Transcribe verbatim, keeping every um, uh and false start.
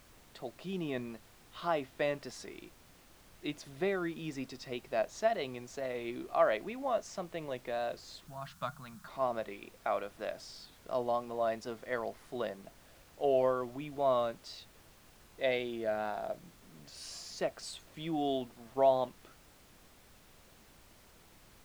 Tolkienian high fantasy, it's very easy to take that setting and say, alright, we want something like a swashbuckling comedy out of this, along the lines of Errol Flynn. Or we want a uh, sex-fueled romp